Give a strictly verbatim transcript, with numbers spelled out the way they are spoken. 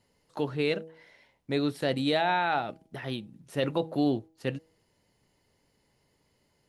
Coger, me gustaría, ay, ser Goku, ser